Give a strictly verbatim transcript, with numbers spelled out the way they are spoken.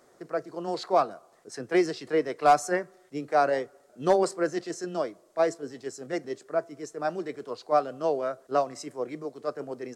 E practic o nouă școală. Sunt treizeci și trei de clase, din care nouăsprezece sunt noi, paisprezece sunt vechi, deci practic este mai mult decât o școală nouă la Onisif Orghibiu, cu toată modernizarea.